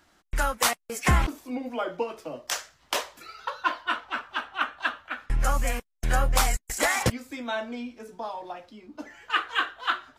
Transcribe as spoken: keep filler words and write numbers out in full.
Go babies. Smooth like butter. Go baby, go baby. You see my knee is bald like you.